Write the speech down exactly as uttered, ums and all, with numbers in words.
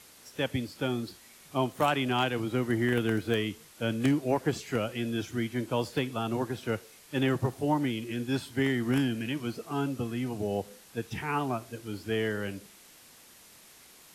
stepping stones. On Friday night, I was over here. There's a, a new orchestra in this region called State Line Orchestra, and they were performing in this very room, and it was unbelievable, the talent that was there. And